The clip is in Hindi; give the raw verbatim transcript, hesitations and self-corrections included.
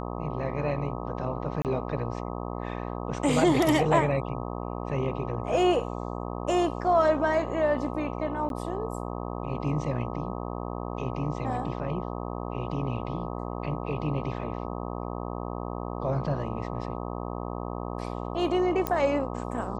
नहीं लग रहा है, नहीं बताओ तो फिर लॉक करें उसे, उसके बाद देखेंगे लग रहा है कि सही है कि गलत है। ए, एक और बार रिपीट करना options. Eighteen seventy, eighteen seventy five, eighteen eighty and eighteen eighty five. कौन सा था ये इसमें से? एटीन एटी फाइव था।